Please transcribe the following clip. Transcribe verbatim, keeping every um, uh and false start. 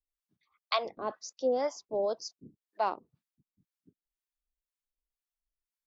An upscale sports bar.